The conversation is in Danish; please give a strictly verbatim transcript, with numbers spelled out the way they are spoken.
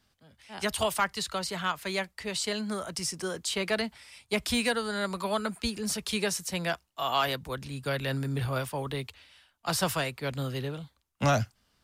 Ja. Jeg tror faktisk også, jeg har, for jeg kører sjældent ned og decideret tjekker det. Jeg kigger, du ved, når man går rundt om bilen, så kigger jeg, så tænker åh, jeg burde lige gøre et eller andet med mit højre fordæk. Og så får jeg ikke gjort noget ved det, vel? Nej.